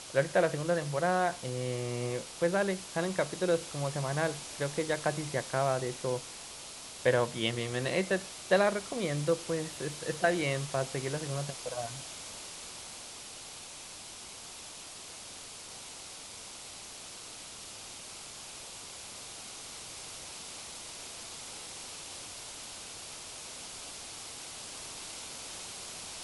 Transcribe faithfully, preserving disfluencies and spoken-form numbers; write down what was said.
Pero ahorita la segunda temporada, eh, pues sale, salen capítulos como semanal. Creo que ya casi se acaba, de hecho. Pero bien, bien, bien. eh, te, te la recomiendo, pues es- está bien para seguir la segunda temporada.